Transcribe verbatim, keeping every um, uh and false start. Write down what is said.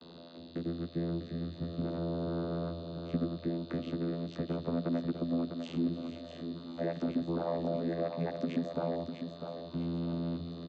A jak to się stało? A jak to się stało?